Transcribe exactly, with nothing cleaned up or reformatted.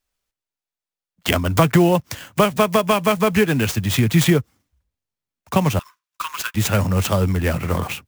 Jamen, hvad gjorde? Hvad, hvad, hvad, hvad, hvad, hvad bliver det næste, de siger? De siger, kommer så, kommer så de tre hundrede og tredive milliarder dollars.